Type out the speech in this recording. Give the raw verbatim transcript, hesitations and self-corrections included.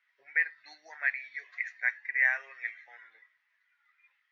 Un verdugo amarillo está creado en el fondo.